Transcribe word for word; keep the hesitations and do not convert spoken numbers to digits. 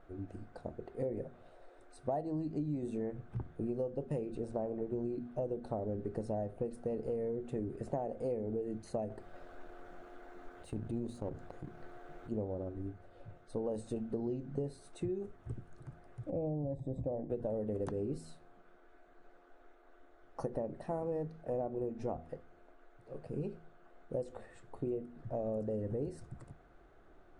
in the comment area. So if I delete a user, reload the page, it's not going to delete other comment because I fixed that error too. It's not an error, but it's like to do something. You know what I mean. So let's just delete this too, and let's just start with our database. Click on comment, and I'm going to drop it. Okay, let's create a database.